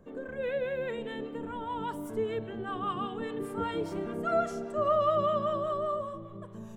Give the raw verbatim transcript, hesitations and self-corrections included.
Grünen Gras, die blauen Veilchen so stumm,